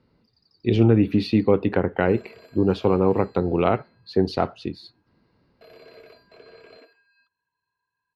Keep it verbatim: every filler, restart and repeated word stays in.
És un edifici gòtic arcaic d'una sola nau rectangular, sense absis.